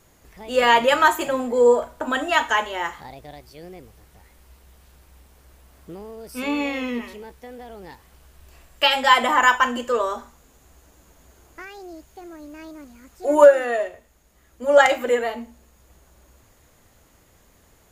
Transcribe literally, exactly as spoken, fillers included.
Iya, dia masih nunggu temennya kan ya. Hmm. Kayak nggak ada harapan gitu loh. Weh, mulai Frieren.